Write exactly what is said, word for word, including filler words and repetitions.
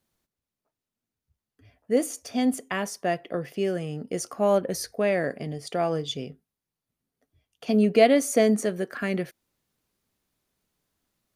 This tense aspect or feeling is called a square in astrology. Can you get a sense of the kind of